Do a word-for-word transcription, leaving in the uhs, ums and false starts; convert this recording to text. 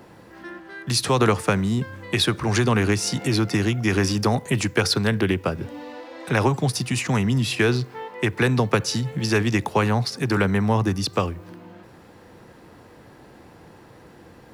l'histoire de leur famille et se plonger dans les récits ésotériques des résidents et du personnel de l'EHPAD. La reconstitution est minutieuse et pleine d'empathie vis-à-vis des croyances et de la mémoire des disparus.